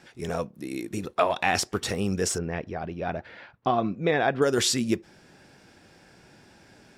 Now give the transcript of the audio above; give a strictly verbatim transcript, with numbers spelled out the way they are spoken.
You know, the people, oh, aspartame, this and that, yada, yada. Um, man, I'd rather see you